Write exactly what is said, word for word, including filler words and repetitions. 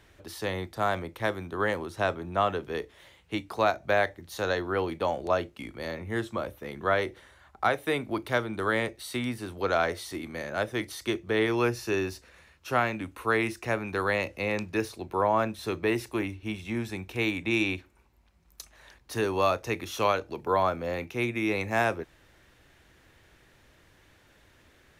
At the same time, and Kevin Durant was having none of it, he clapped back and said, I really don't like you, man. And here's my thing, right? I think what Kevin Durant sees is what I see, man. I think Skip Bayless is trying to praise Kevin Durant and diss LeBron. So basically, he's using K D to uh, take a shot at LeBron, man. K D ain't having it.